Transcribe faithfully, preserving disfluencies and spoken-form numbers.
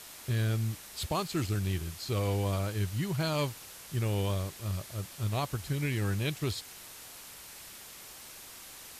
and sponsors are needed. So uh, if you have, you know, uh, uh, an opportunity or an interest